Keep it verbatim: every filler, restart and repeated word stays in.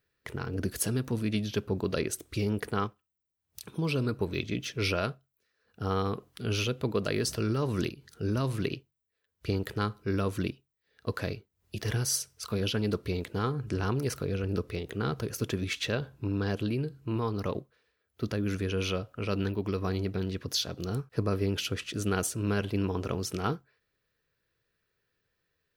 Gdy chcemy powiedzieć, że pogoda jest piękna, możemy powiedzieć, że, że pogoda jest lovely, lovely, piękna, lovely. Ok, i teraz skojarzenie do piękna, dla mnie skojarzenie do piękna to jest oczywiście Marilyn Monroe. Tutaj już wierzę, że żadne googlowanie nie będzie potrzebne. Chyba większość z nas Marilyn Monroe zna.